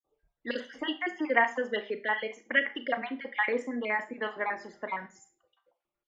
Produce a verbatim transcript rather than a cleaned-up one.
Los aceites y grasas vegetales prácticamente carecen de ácidos grasos trans.